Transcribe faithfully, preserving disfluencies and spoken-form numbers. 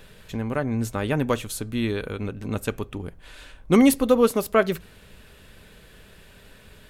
чи неморальні, не знаю. Я не бачив собі на це потуги. Ну, мені сподобалось насправді